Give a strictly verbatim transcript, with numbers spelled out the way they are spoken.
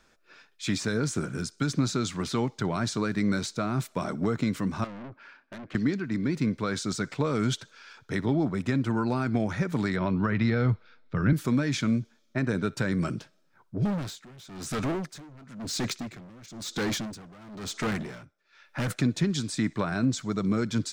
She says that as businesses resort to isolating their staff by working from home and community meeting places are closed, people will begin to rely more heavily on radio for information and entertainment. Warner stresses that all two hundred sixty commercial stations around Australia have contingency plans with emergency